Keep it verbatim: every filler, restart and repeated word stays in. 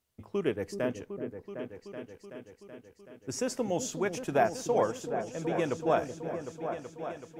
included extension. The system will switch to that source and begin to play.